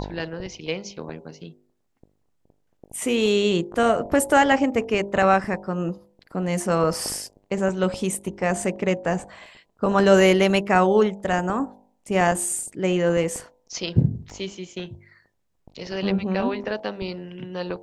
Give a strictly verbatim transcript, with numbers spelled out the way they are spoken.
Solano de silencio o algo así. Sí, to- pues toda la gente que trabaja con, con esos, esas logísticas secretas, como lo del M K Ultra, ¿no? Si has leído de eso. Sí, sí, sí, sí. Eso del M K Ujú. Ultra también una locura.